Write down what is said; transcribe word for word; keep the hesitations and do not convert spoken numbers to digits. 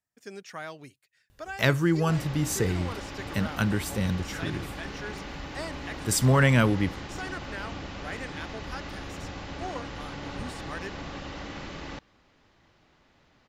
within the trial week. But I everyone to be saved and understand the truth. This morning I will be... Sign up now, right in Apple Podcasts, or on Who Smarted